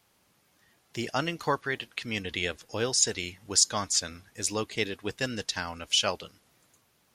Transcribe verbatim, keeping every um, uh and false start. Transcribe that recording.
The unincorporated community of Oil City, Wisconsin is located within the Town of Sheldon.